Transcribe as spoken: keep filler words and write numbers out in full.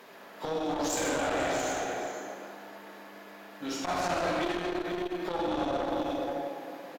¿Cómo observar eso? Nos pasa también como